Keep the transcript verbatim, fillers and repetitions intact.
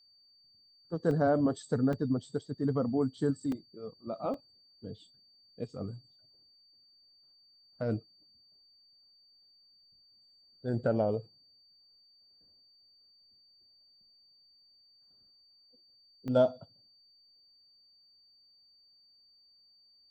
توتنهام، مانشستر يونايتد، مانشستر سيتي، ليفربول، تشيلسي. آه، لا. ماشي. اسال. حلو. انت اللي على. لا.